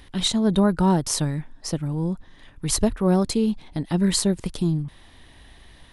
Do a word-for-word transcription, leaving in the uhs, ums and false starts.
I shall adore God, sir, said Raoul, respect royalty, and ever serve the king.